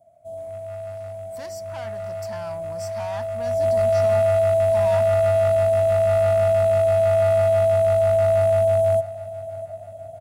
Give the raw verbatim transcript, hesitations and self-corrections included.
This part of the town was half residential, half